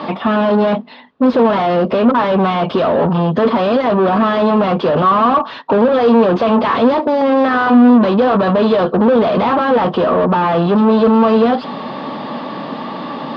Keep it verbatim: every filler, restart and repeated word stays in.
hai nha. Nói chung là cái bài mà kiểu tôi thấy là vừa hay nhưng mà kiểu nó cũng gây nhiều tranh cãi nhất um, bây giờ và bây giờ cũng được giải đáp đó là kiểu bài Yummy Yummy á.